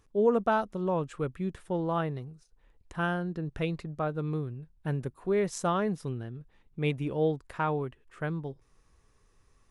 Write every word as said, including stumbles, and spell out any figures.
All about the lodge were beautiful linings, tanned and painted by the moon, and the queer signs on them made the old coward tremble.